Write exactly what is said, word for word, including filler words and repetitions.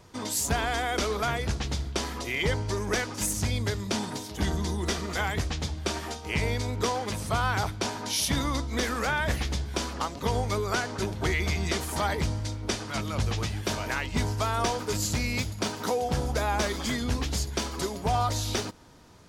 Satellite, every to see me move through the night. Aim gonna fire, shoot me right. I'm gonna like the way you fight. I love the way you fight. Now you found the secret code I use to wash